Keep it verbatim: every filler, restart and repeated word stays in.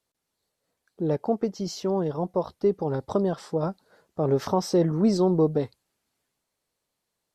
La compétition est remportée pour la première fois par le Français Louison Bobet.